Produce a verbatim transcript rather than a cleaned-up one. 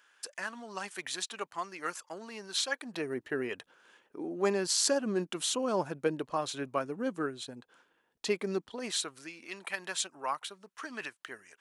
Animal life existed upon the Earth only in the secondary period, when a sediment of soil had been deposited by the rivers and taken the place of the incandescent rocks of the primitive period.